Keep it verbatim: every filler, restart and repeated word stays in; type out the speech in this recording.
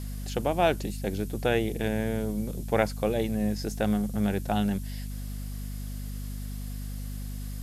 trzeba walczyć. Także tutaj po raz kolejny systemem emerytalnym